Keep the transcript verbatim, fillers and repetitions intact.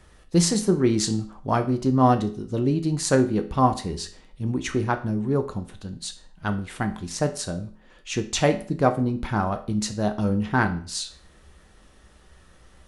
This is the reason why we demanded that the leading Soviet parties, in which we had no real confidence, and we frankly said so, should take the governing power into their own hands.